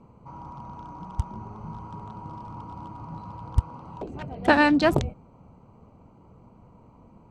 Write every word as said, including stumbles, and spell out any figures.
So I'm just